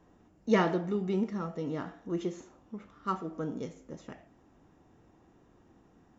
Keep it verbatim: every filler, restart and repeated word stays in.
ya the blue bin kind of thing ya which is half open yes that's right